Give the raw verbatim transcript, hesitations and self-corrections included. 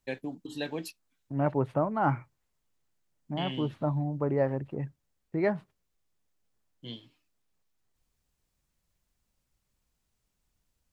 क्या तू पूछ ले कुछ। मैं पूछता हूँ ना। मैं हम्म। पूछता हूँ बढ़िया करके, ठीक है। हम्म।